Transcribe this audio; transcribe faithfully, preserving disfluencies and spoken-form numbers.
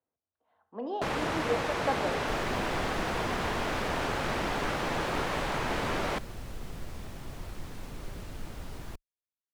Мне интересно сказать.